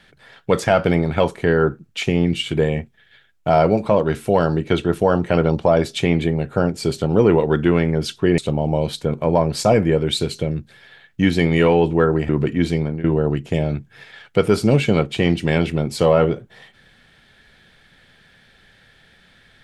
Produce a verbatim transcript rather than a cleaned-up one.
what's happening in healthcare change today. Uh, I won't call it reform because reform kind of implies changing the current system. Really what we're doing is creating a system almost alongside the other system, using the old where we do, but using the new where we can. But this notion of change management, so I